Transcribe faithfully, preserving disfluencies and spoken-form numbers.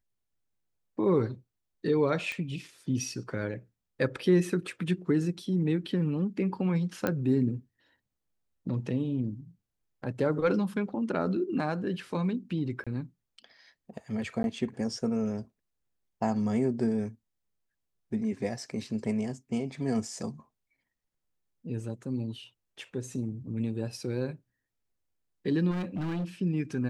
Pô, eu acho difícil, cara. É porque esse é o tipo de coisa que meio que não tem como a gente saber, né? Não tem. Até agora não foi encontrado nada de forma empírica, né? É, mas quando a gente pensa no tamanho do, do universo, que a gente não tem nem a, nem a dimensão. Exatamente. Tipo assim, o universo é. Ele não é, não é infinito, né?